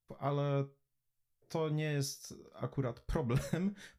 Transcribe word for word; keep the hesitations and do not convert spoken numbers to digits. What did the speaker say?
ale to nie jest akurat problem,